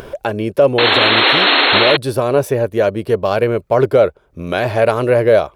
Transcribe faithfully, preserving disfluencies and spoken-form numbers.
انیتا مورجانی کی معجزانہ صحت یابی کے بارے میں پڑھ کر میں حیران رہ گیا۔